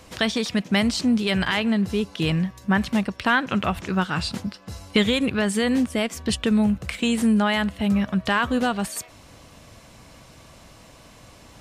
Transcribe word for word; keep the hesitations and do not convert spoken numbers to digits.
spreche ich mit Menschen, die ihren eigenen Weg gehen, manchmal geplant und oft überraschend. Wir reden über Sinn, Selbstbestimmung, Krisen, Neuanfänge und darüber, was es